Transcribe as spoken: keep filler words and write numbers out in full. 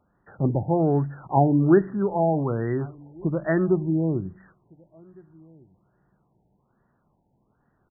And behold, I am with you always to the end of the age.